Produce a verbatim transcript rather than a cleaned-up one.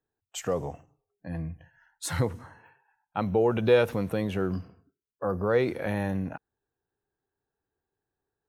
struggle. And so I'm bored to death when things are, are great, and